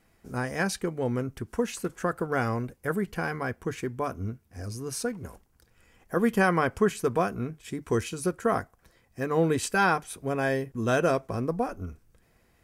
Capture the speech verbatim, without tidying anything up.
I ask a woman to push the truck around every time I push a button as the signal. Every time I push the button, she pushes the truck and only stops when I let up on the button.